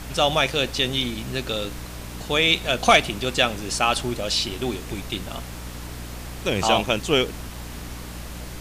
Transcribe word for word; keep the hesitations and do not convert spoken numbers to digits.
照麦克建议，那个灰呃快艇就这样子杀出一条血路也不一定啊。那你想想看，最